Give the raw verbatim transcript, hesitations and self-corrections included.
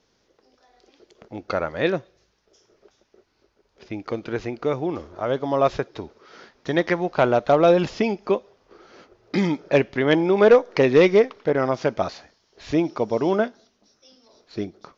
Un caramelo. cinco entre cinco es uno. A ver cómo lo haces tú. Tienes que buscar la tabla del cinco, el primer número que llegue, pero no se pase. cinco por uno, cinco.